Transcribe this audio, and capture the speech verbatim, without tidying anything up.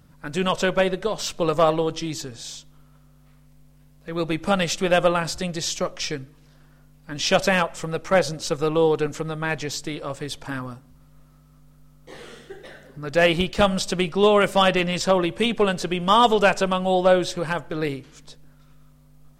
and do not obey the gospel of our Lord Jesus. They will be punished with everlasting destruction and shut out from the presence of the Lord and from the majesty of his power. On the day he comes to be glorified in his holy people and to be marveled at among all those who have believed,